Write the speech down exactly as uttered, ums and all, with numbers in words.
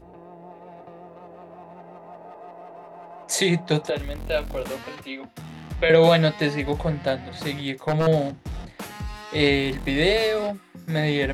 Sí, totalmente de acuerdo contigo. Pero bueno, te sigo contando. Seguí como eh, el video, me dieron